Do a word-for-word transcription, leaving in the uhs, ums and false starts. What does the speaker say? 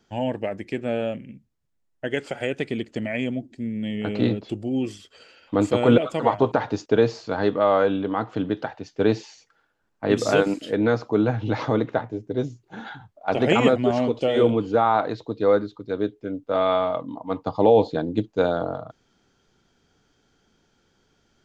نهار بعد كده، حاجات في حياتك الاجتماعية ممكن آه، اكيد. تبوظ. ما انت كل فلا ما انت طبعا. محطوط تحت ستريس، هيبقى اللي معاك في البيت تحت ستريس، هيبقى بالظبط. الناس كلها اللي حواليك تحت ستريس. هتلاقيك عمال صحيح، ما هو تشخط انت. فيهم وتزعق، اسكت يا واد، اسكت يا بت انت. ما انت خلاص يعني جبت